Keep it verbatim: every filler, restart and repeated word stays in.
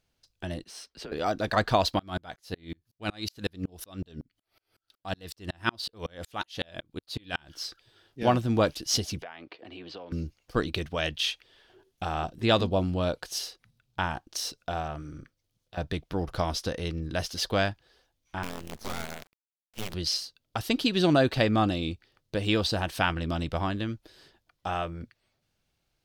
And it's so I, like I cast my mind back to when I used to live in North London. I lived in a house or a flat share with two lads. Yeah. One of them worked at Citibank and he was on pretty good wedge. Uh, the other one worked at um, a big broadcaster in Leicester Square, and he was, I think he was on okay money, but he also had family money behind him. Um,